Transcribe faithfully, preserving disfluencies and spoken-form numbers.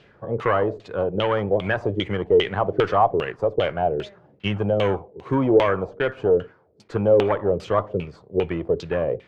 in Christ, uh, knowing what message you communicate and how the church operates. That's why it matters. You need to know who you are in the Scripture to know what your instructions will be for today.